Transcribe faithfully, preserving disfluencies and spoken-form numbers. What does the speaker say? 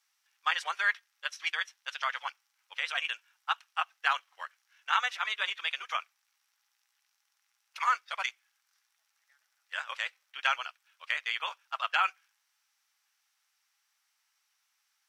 Minus one-third, that's three-thirds, that's a charge of one. Okay, so I need an up, up, down quark. Now how, much, how many do I need to make a neutron? Come on, somebody. Yeah, okay, two down, one up. Okay, there you go, up, up, down.